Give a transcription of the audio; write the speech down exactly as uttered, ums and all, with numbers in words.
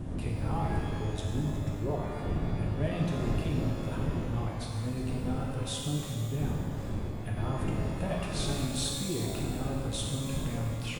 King Arthur was wounded to rock and ran to the king of the hundred knights, and then King Arthur smote him down. And after that same spear, King Arthur smote him down